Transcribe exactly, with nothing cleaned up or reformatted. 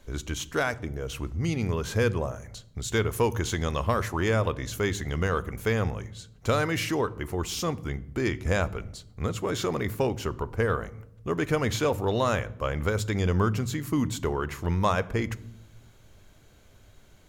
is distracting us with meaningless headlines instead of focusing on the harsh realities facing American families. Time is short before something big happens, and that's why so many folks are preparing. They're becoming self-reliant by investing in emergency food storage from My Patriot.